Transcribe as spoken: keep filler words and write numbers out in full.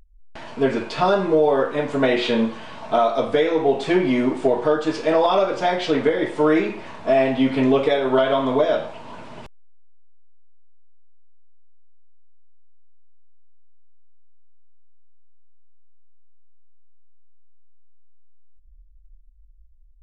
There's a ton more information uh, available to you for purchase, and a lot of it's actually very free, and you can look at it right on the web.